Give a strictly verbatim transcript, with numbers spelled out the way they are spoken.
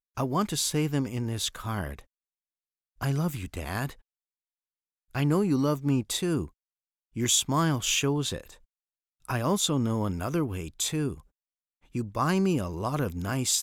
I want to say them in this card. I love you, Dad. I know you love me too. Your smile shows it. I also know another way too. You buy me a lot of nice